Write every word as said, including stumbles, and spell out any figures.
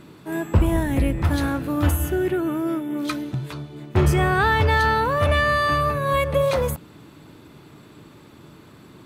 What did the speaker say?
प्यार का वो सुरूर जाना ना दिल